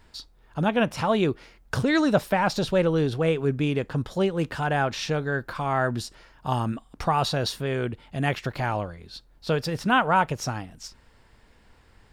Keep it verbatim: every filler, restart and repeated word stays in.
I'm not going to tell you. Clearly, the fastest way to lose weight would be to completely cut out sugar, carbs, um, processed food, and extra calories. So it's it's not rocket science.